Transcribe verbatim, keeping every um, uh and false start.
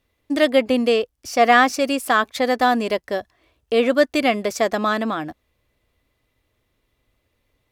സുന്ദർഗഢിന്റെ ശരാശരി സാക്ഷരതാ നിരക്ക് എഴുപത്തിരണ്ട് ശതമാനമാണ്.